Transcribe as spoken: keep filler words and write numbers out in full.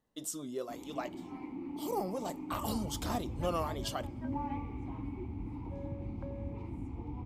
Too, you're like, you're like, hold on, we're like, I almost got it. No, no, I need to try to.